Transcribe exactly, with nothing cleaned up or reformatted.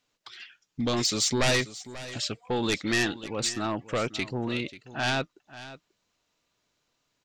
Bonds's life as a public man was now practically at